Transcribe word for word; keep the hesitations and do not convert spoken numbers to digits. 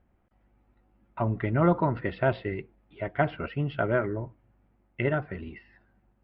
aunque no lo confesase y acaso sin saberlo, era feliz.